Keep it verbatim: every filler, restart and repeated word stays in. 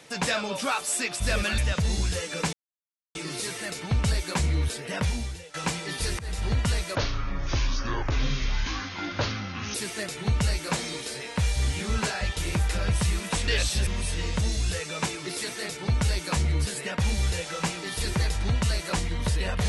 The demo drop six them and that bootlegger music. It's just that bootlegger music. That bootlegger music. It's just that bootlegger music. It's just that bootlegger music. You like it cause you choose it. Bootlegger music. It's just that bootlegger music. Just that bootlegger music. It's just that bootlegger music.